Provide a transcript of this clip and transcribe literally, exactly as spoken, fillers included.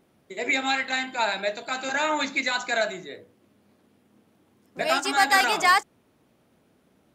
ये भी हमारे टाइम का है। मैं तो कह तो रहा हूँ इसकी जांच करा दीजिए। जी बताइए जांच